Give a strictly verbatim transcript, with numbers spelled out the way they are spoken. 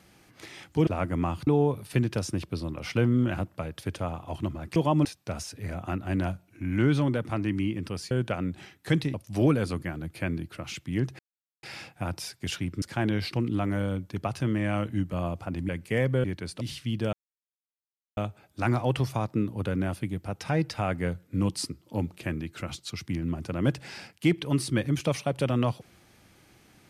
Wurde klar gemacht, Klo findet das nicht besonders schlimm. Er hat bei Twitter auch nochmal klargemacht, dass er an einer Lösung der Pandemie interessiert. Dann könnte er, obwohl er so gerne Candy Crush spielt, er hat geschrieben, es ist keine stundenlange Debatte mehr über Pandemie gäbe. Geht es doch nicht wieder lange Autofahrten oder nervige Parteitage nutzen, um Candy Crush zu spielen, meint er damit. Gebt uns mehr Impfstoff, schreibt er dann noch.